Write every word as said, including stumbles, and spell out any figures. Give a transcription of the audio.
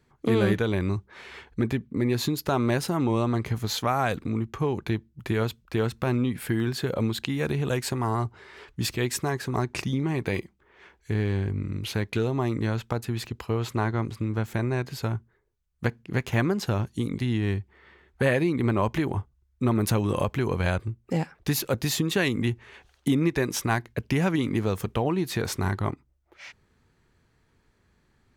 mm. eller et eller andet. Men, det, men jeg synes, der er masser af måder, man kan forsvare alt muligt på. Det, det, er også, det er også bare en ny følelse, og måske er det heller ikke så meget. Vi skal ikke snakke så meget klima i dag. Øh, så jeg glæder mig egentlig også bare til, at vi skal prøve at snakke om, sådan, hvad fanden er det så? Hvad, hvad kan man så egentlig... Øh, hvad er det egentlig, man oplever, når man tager ud og oplever verden? Ja. Det, og det synes jeg egentlig, inde i den snak, at det har vi egentlig været for dårlige til at snakke om.